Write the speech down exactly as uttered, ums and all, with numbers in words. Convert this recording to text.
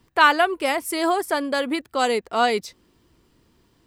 तालमकेँ सेहो सन्दर्भित करैत अछि।